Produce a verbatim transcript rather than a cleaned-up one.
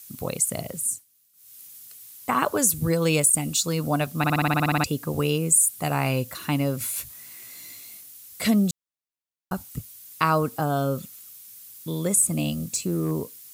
voices. That was really essentially one of my, my, my, my takeaways that I kind of conjured up out of listening to